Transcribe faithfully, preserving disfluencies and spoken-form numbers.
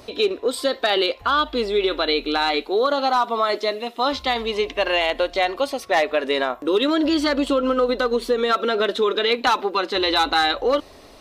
लेकिन उससे पहले आप इस वीडियो पर एक लाइक और अगर आप हमारे चैनल पे फर्स्ट टाइम विजिट कर रहे हैं तो चैनल को सब्सक्राइब कर देना। डोरेमोन के इस एपिसोड में नोबिता गुस्से में अपना घर छोड़कर एक टापू पर चले जाता है और